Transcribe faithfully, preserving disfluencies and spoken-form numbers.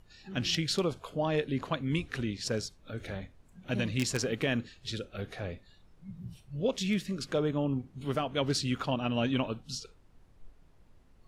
Mm-hmm. And she sort of quietly, quite meekly says, okay. And then he says it again, and she's like, okay. What do you think's going on without, obviously you can't analyse, you're not a